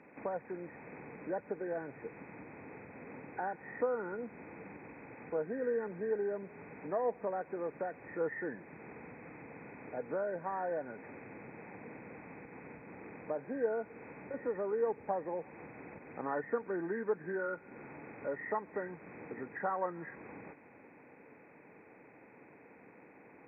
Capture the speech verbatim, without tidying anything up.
questions yet to be answered. At CERN, for helium-helium, no collective effects are seen at very high energy. But here, this is a real puzzle, and I simply leave it here as something, as a challenge